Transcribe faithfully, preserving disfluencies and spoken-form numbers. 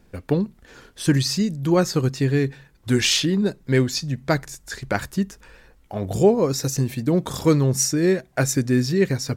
Japon. Celui-ci doit se retirer de Chine, mais aussi du pacte tripartite. En gros, ça signifie donc renoncer à ses désirs et à sa